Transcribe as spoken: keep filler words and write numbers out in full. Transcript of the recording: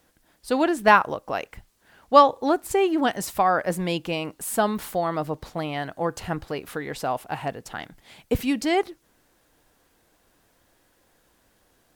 So what does that look like? Well, let's say you went as far as making some form of a plan or template for yourself ahead of time. If you did,